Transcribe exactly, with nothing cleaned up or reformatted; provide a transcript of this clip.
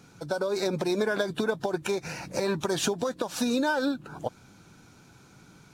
Votar hoy en primera lectura porque el presupuesto final